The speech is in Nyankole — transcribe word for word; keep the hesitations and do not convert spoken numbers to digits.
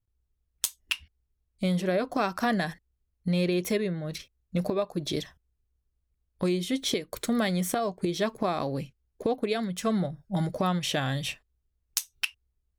Enjura y'okwakana nereeta ebimuri nikwo bakugira. Oijukye kutumanyisa okwija kwawe kw'okurya muchomo omu kwa mushanja.